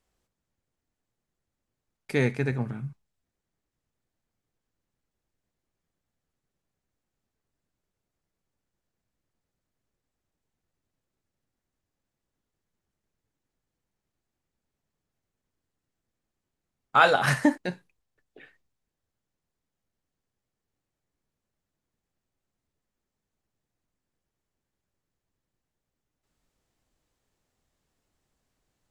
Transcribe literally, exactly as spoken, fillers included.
¿Qué, qué te compraron? ¡Hala!